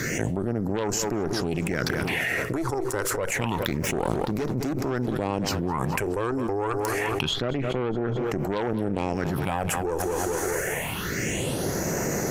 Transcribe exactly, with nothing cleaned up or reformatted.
and we're going to grow spiritually together. We hope that's what you're looking for, to get deeper into God's Word, to learn more, to study further, to grow in your knowledge of God's will.